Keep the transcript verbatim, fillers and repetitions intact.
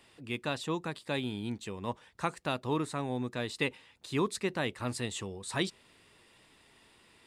外科消化器科医院院長の角田徹さんをお迎えして、気をつけたい感染症最